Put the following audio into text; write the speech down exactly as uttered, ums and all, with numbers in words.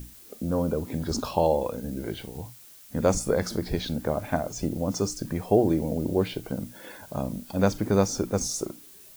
knowing that we can just call an individual. You know, that's the expectation that God has. He wants us to be holy when we worship Him, um, and that's because that's that's